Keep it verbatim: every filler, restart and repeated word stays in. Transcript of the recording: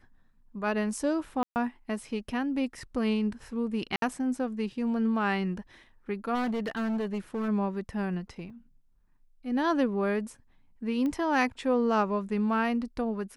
But in so far as he can be explained through the essence of the human mind, regarded under the form of eternity. In other words, the intellectual love of the mind towards